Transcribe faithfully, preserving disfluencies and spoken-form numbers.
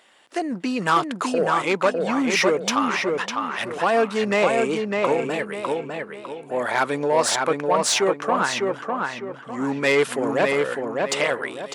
Then be not then coy, be not but coy, use your time, use your time, and while ye nay, go marry, go marry. Or having lost, or having but once your prime, your prime, you may forever, forever tarry.